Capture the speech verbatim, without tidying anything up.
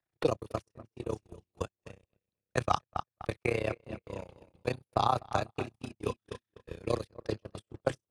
tu la puoi farti partire ovunque e, e va, va, perché appunto ben fatta, anche il video, eh, loro si proteggono super